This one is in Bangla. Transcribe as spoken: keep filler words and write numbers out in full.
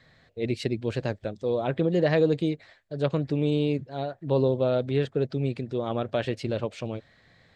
এদিক সেদিক বসে থাকতাম। তো আলটিমেটলি দেখা গেল কি, যখন তুমি আহ, বলো বা বিশেষ করে তুমি কিন্তু আমার পাশে ছিলা সব সময়।